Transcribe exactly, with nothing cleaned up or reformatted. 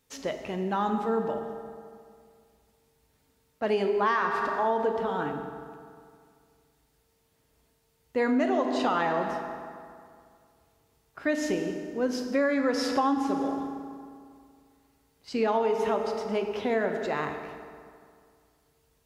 and nonverbal. But he laughed all the time. Their middle child, Chrissy, was very responsible. She always helped to take care of Jack.